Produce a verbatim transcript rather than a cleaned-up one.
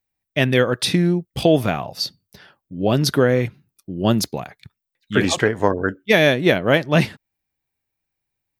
and there are two pull valves. One's gray, one's black. Pretty you, straightforward. Yeah, yeah, yeah, right? Like,